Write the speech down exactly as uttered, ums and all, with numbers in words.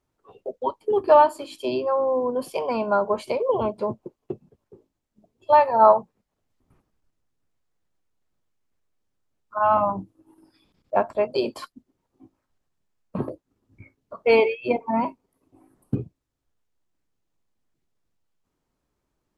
O último que eu assisti no, no cinema, gostei muito. Legal. Ah, eu acredito. Correria, né?